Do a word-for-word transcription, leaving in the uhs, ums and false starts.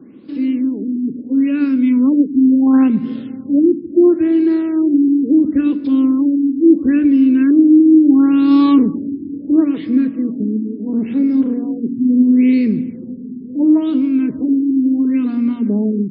والصيام والقيام واذكرنا منك قائمك من النار برحمتك أرحم الراحمين. اللهم صل لرمضان